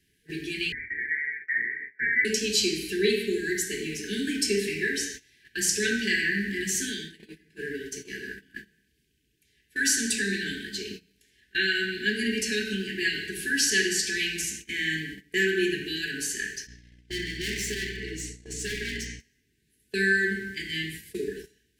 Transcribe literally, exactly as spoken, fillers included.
Beginning. We teach you three chords that use only two fingers, a strum pattern, and a song that you can put it all together on. First, some terminology. Um, I'm going to be talking about the first set of strings, and that'll be the bottom set. Then the next set is the second, third, and then fourth.